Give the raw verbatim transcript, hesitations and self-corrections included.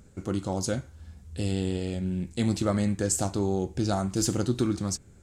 un po' di cose e emotivamente è stato pesante, soprattutto l'ultima